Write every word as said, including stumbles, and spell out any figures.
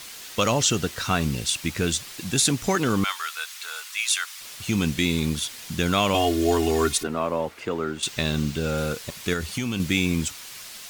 but also the kindness, because this is important to remember that uh, these are human beings. They're not all warlords. They're not all killers, and uh, they're human beings